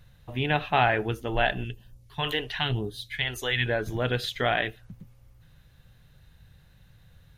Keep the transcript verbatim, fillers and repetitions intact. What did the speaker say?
Vena Hae was the Latin "Condentamus", translated as "Let us strive".